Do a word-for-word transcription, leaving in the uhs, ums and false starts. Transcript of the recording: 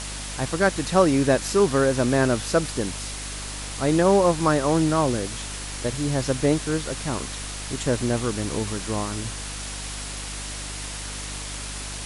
I forgot to tell you that Silver is a man of substance. I know of my own knowledge that he has a banker's account which has never been overdrawn.